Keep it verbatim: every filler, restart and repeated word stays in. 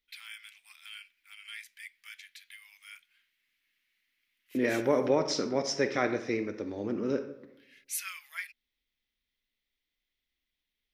time and a, lot, on, on a nice big budget to do all that. Yeah, what what's what's the kind of theme at the moment with it? So